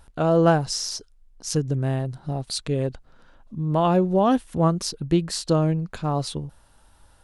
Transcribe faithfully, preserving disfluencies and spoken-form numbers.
"Alas," said the man, half scared, "my wife wants a big stone castle."